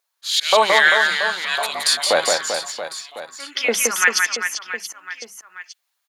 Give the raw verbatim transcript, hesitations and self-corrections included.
show here. Welcome to Quest. Thank you so much.